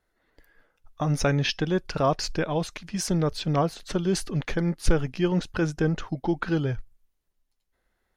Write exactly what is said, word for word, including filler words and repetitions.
An seine Stelle trat der ausgewiesene Nationalsozialist und Chemnitzer Regierungspräsident Hugo Grille.